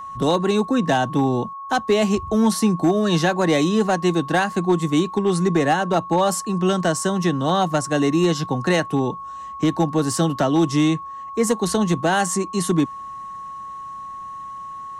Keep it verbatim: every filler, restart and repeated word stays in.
Dobrem o cuidado. A P R cento e cinquenta e um em Jaguariaíva teve o tráfego de veículos liberado após implantação de novas galerias de concreto, recomposição do talude, execução de base e sub